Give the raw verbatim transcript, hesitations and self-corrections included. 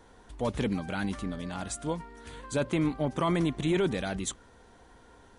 potrebno braniti novinarstvo, zatim o promjeni prirode radijskog